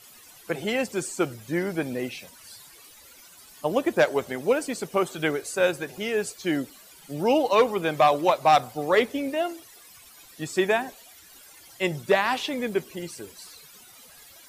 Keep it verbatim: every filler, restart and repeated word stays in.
but he is to subdue the nations. Now look at that with me. What is he supposed to do? It says that he is to rule over them by what? By breaking them. You see that? And dashing them to pieces.